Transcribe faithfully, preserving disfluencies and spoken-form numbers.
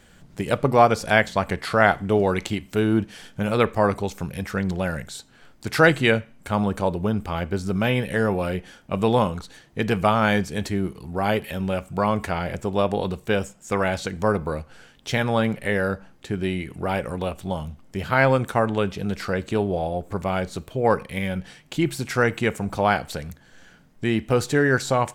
The epiglottis acts like a trap door to keep food and other particles from entering the larynx. The trachea, commonly called the windpipe, is the main airway of the lungs. It divides into right and left bronchi at the level of the fifth thoracic vertebra, channeling air to the right or left lung. The hyaline cartilage in the tracheal wall provides support and keeps the trachea from collapsing. The posterior soft